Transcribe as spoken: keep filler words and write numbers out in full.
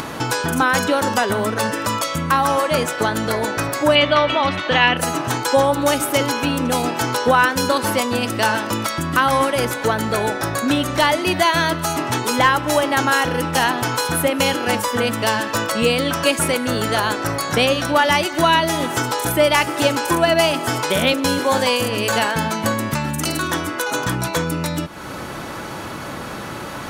mayor valor. Ahora es cuando puedo mostrar cómo es el vino cuando se añeja. Ahora es cuando mi calidad, la buena marca, se me refleja. Y el que se mida de igual a igual será quien pruebe de mi bodega.